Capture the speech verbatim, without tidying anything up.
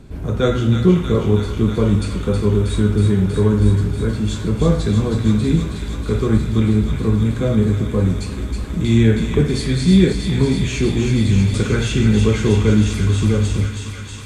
а также не только от той политики, которая все это время проводила демократическая партия, но и от людей, которые были проводниками этой политики. И в этой связи мы еще увидим сокращение большого количества государственных